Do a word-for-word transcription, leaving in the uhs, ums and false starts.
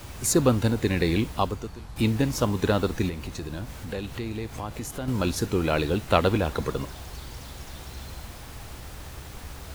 മത്സ്യബന്ധനത്തിനിടയിൽ അബദ്ധത്തിൽ ഇന്ത്യൻ സമുദ്രാതിർത്തി ലംഘിച്ചതിന് ഡെൽറ്റയിലെ പാകിസ്ഥാൻ മത്സ്യത്തൊഴിലാളികൾ തടവിലാക്കപ്പെടുന്നു.